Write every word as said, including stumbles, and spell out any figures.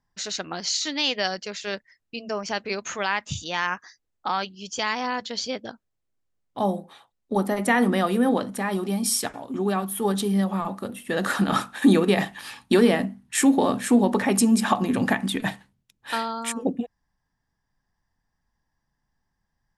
是什么室内的，就是运动一下，比如普拉提呀、呃瑜伽呀这些的。哦，我在家里没有，因为我的家有点小，如果要做这些的话，我可觉得可能有点有点舒活舒活不开筋脚那种感觉。舒嗯，活不